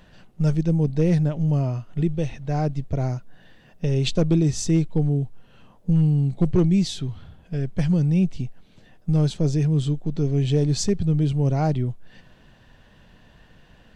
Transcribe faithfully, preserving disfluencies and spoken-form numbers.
na vida moderna uma liberdade para é, estabelecer como um compromisso é, permanente nós fazermos o culto do Evangelho sempre no mesmo horário.